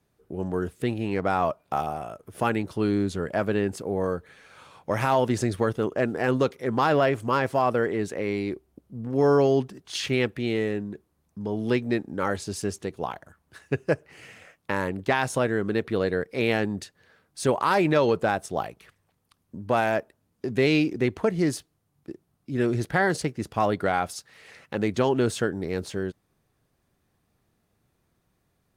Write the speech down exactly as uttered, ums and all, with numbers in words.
when we're thinking about uh, finding clues or evidence or or how all these things work. And and look, in my life, my father is a world champion, malignant, narcissistic liar and gaslighter and manipulator. And so I know what that's like. But they they put his, you know, his parents take these polygraphs and they don't know certain answers.